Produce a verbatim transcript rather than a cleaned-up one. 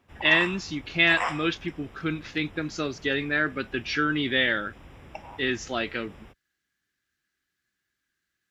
ends, you can't, most people couldn't think themselves getting there, but the journey there is like a